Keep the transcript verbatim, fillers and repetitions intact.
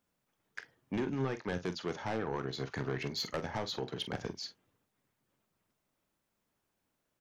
Newton-like methods with higher orders of convergence are the Householder's methods.